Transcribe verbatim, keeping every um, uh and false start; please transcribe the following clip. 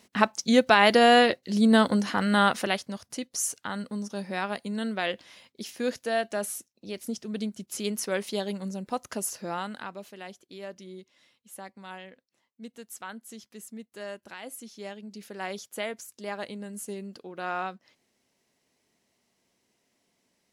Habt ihr beide, Lina und Hanna, vielleicht noch Tipps an unsere HörerInnen? Weil ich fürchte, dass jetzt nicht unbedingt die zehn-, zwölfjährigen unseren Podcast hören, aber vielleicht eher die, ich sag mal, Mitte zwanzig bis Mitte dreißig-Jährigen, die vielleicht selbst LehrerInnen sind oder